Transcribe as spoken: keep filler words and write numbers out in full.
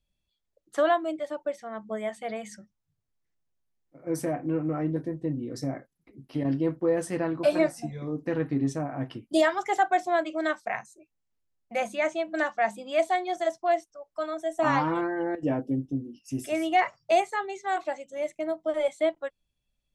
Solamente esa persona podía hacer eso. O sea, no, no, ahí no te entendí. O sea, que alguien puede hacer algo Ejemplo, parecido, ¿te refieres a, a qué? digamos que esa persona diga una frase, decía siempre una frase, y diez años después tú conoces a alguien Ah, ya te entendí. Sí, sí, que sí. diga esa misma frase y tú dices que no puede ser, porque